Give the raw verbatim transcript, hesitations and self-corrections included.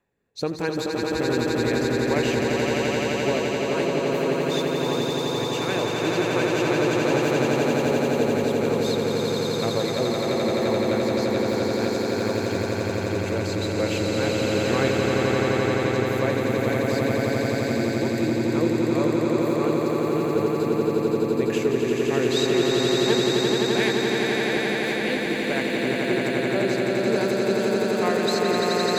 Sometimes I turn to ask the question, what I need to focus on my child? Is it my child's welfare or my spouse? How about you? Oh, that's an analogy to address this question. Imagine the driver. Kids are fighting in the backseat. Looking out of the front to make sure your car is safe. And back. Can't be back because you have to make sure the car is safe.